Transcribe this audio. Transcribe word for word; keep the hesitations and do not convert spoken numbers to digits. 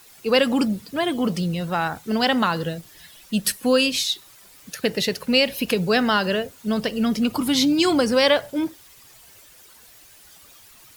Eu era gord... não era gordinha, vá, mas não era magra. E depois, de repente deixei de comer, fiquei bué magra, não, te... não tinha curvas nenhumas, eu era um